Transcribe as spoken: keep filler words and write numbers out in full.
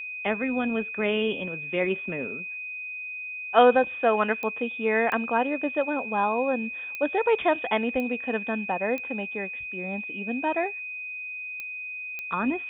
everyone was great and it was very smooth. Oh, that's so wonderful to hear. I'm glad your visit went well. And was there by chance anything we could have done better to make your experience even better? Honestly,